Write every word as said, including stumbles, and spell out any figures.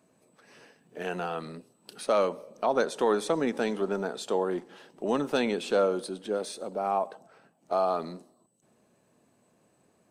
And um, so all that story, there's so many things within that story, but one of the things it shows is just about um,